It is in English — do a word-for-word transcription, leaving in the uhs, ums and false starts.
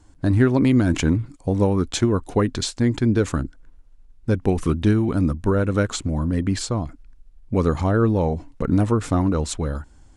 And here let me mention, although the two are quite distinct and different, that both the dew and the bread of Exmoor may be sought, whether high or low, but never found elsewhere.